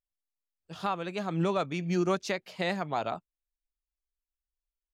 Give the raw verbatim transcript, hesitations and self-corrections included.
हाँ, मतलब कि हम लोग अभी ब्यूरो चेक है हमारा।